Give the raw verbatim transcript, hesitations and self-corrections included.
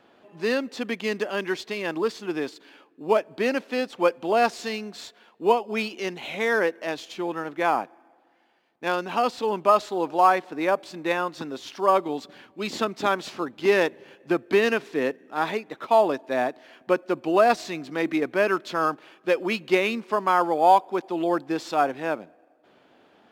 them to begin to understand, listen to this, what benefits, what blessings, what we inherit as children of God. Now, in the hustle and bustle of life, the ups and downs and the struggles, we sometimes forget the benefit, I hate to call it that, but the blessings may be a better term, that we gain from our walk with the Lord this side of heaven.